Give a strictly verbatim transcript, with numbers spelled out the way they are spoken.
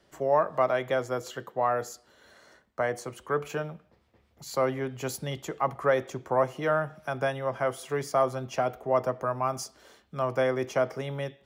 for, but I guess that requires paid subscription. So you just need to upgrade to Pro here, and then you will have three thousand chat quota per month, no daily chat limit,